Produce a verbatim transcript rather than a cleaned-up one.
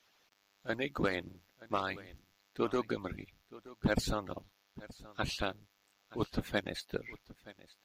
Yn ei gwyn, mae "Dod o Gymru" personol allan wrth y ffenestr.